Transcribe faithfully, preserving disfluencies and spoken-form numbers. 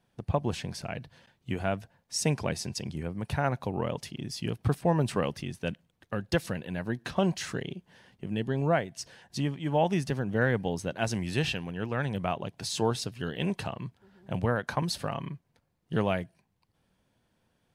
the publishing side. You have sync licensing, you have mechanical royalties, you have performance royalties that are different in every country. You have neighboring rights. So you have, you have all these different variables that as a musician, when you're learning about like the source of your income mm-hmm. and where it comes from, you're like,